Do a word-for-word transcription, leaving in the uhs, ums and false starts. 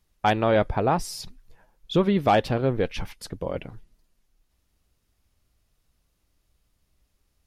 ein neuer Palas sowie weitere Wirtschaftsgebäude.